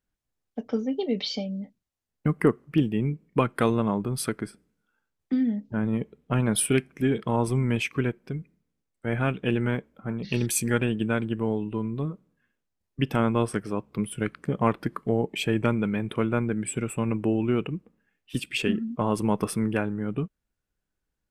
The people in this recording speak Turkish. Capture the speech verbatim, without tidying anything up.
Sakızlı gibi bir şey mi? Yok yok, bildiğin bakkaldan aldığın sakız. Hmm. Yani aynen, sürekli ağzımı meşgul ettim. Ve her elime, hani elim sigaraya gider gibi olduğunda bir tane daha sakız attım sürekli. Artık o şeyden de, mentolden de bir süre sonra boğuluyordum. Hiçbir Hı şey hı. ağzıma atasım gelmiyordu.